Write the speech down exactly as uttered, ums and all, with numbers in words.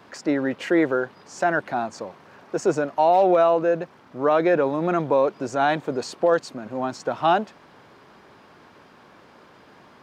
sixty Retriever center console. This is an all-welded, rugged aluminum boat designed for the sportsman who wants to hunt,